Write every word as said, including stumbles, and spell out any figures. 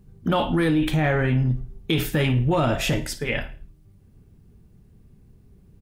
not really caring if they were Shakespeare.